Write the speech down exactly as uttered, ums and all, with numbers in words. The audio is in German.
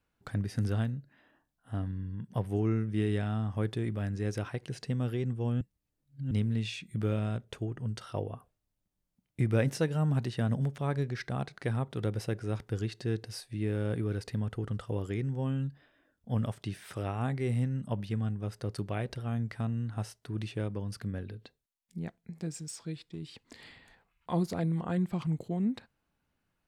kein bisschen sein. Ähm, obwohl wir ja heute über ein sehr, sehr heikles Thema reden wollen, nämlich über Tod und Trauer. Über Instagram hatte ich ja eine Umfrage gestartet gehabt oder besser gesagt berichtet, dass wir über das Thema Tod und Trauer reden wollen. Und auf die Frage hin, ob jemand was dazu beitragen kann, hast du dich ja bei uns gemeldet. Ja, das ist richtig. Aus einem einfachen Grund.